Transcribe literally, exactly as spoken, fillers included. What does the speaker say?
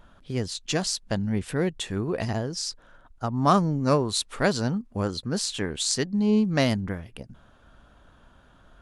He has just been referred to as, among those present was Mister Sidney Mandragon.